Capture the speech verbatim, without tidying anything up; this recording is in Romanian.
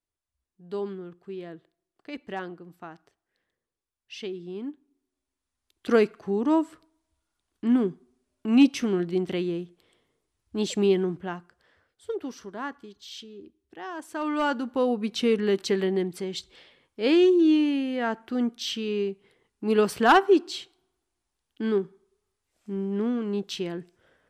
Domnul cu el, că-i prea îngânfat. Șein? Troicurov? Nu, niciunul dintre ei. Nici mie nu-mi plac. Sunt ușuratici și prea s-au luat după obiceiurile cele nemțești. Ei, atunci, Miloslavici? Nu, nu nici el.